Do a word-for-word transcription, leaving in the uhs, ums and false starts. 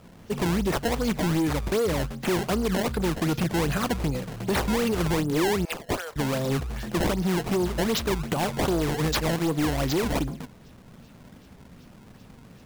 It can read the quality of as a player feels unremarkable to the people inhabiting it. This feeling of the war nature of the world is something that feels almost like Dark Souls in its level of realization.